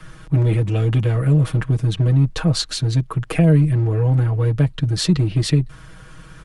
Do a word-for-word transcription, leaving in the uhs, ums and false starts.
When we had loaded our elephant with as many tusks as it could carry and were on our way back to the city, he said,